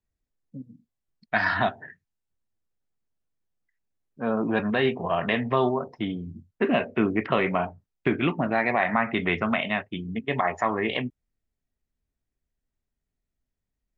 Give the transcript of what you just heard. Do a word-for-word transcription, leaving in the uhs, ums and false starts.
À, ờ, gần đây của Đen Vâu á, thì tức là từ cái thời mà từ cái lúc mà ra cái bài mang tiền về cho mẹ nha, thì những cái bài sau đấy em